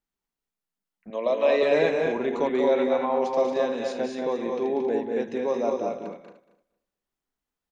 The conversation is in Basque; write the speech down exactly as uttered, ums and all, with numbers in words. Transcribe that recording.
Nolanahi ere, urriko bigarren hamabostaldian eskainiko ditugu behin betiko datak.